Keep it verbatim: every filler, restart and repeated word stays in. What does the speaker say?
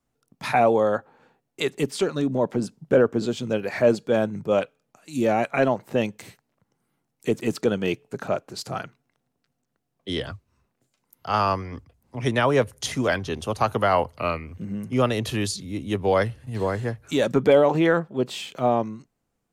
power. It, it's certainly more pos- better position than it has been, but yeah, I, I don't think it, it's going to make the cut this time. Yeah. Um. Okay, now we have two engines. We'll talk about. Um. Mm-hmm. You want to introduce y- your boy, your boy here? Yeah, Babarrel here, which um,